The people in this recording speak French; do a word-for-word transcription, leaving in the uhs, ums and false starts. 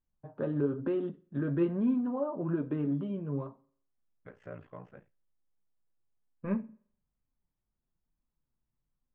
Appelle le, bé- le béninois ou le bélinois? Ben, c'est le français. Hmm.